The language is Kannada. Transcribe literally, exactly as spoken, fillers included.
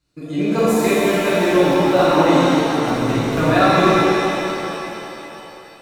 ಇನ್ಕಮ್ ಸ್ಟೇಟ್ಮೆಂಟ್ ಅಲ್ಲಿ ಇರೋ ಮೊತ್ತ ನೋಡಿ